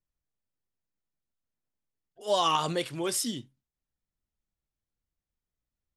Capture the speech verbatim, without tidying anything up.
Ouah, mec, moi aussi.